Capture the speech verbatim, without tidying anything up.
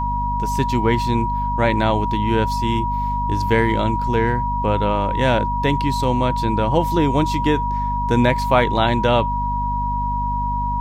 the situation right now with the U F C is very unclear. But uh, yeah, thank you so much, and uh, hopefully once you get the next fight lined up,